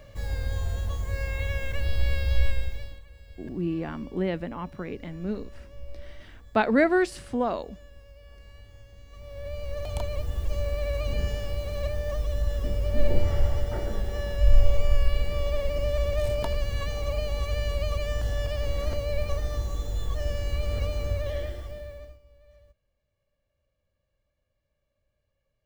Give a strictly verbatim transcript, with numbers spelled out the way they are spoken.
we um, live and operate and move. But rivers flow.